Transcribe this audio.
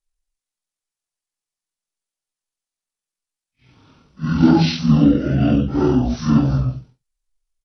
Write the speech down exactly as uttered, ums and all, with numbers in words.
He is still a little better feeling.